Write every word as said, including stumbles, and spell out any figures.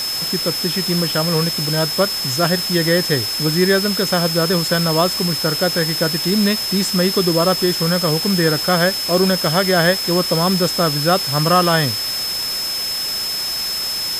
की तफ्तीशी टीम में शामिल होने की बुनियाद पर जाहिर किए गए थे। वज़ीर-ए-आज़म के साहबजादे हुसैन नवाज को मुश्तरका तहकीकाती टीम ने तीस मई को दोबारा पेश होने का हुक्म दे रखा है और उन्हें कहा गया है कि वो तमाम दस्तावेजात हमरा लाएं।